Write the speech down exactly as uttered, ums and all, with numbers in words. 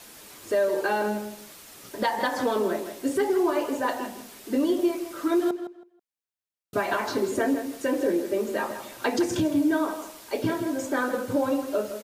So um, that, that's one way. The second way is that the media criminalizes by actually censoring things out. I just cannot, I can't understand the point of